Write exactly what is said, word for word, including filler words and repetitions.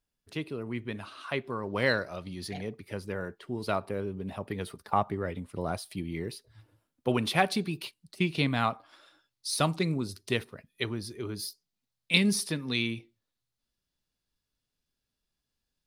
particular, we've been hyper aware of using it because there are tools out there that have been helping us with copywriting for the last few years. But when ChatGPT came out, something was different. It was, it was instantly